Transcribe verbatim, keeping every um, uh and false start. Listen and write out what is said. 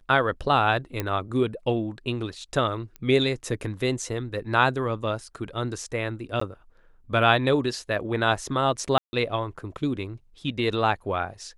I replied in our good old English tongue, merely to convince him that neither of us could understand the other. But I noticed that when I smiled slightly on concluding, he did likewise.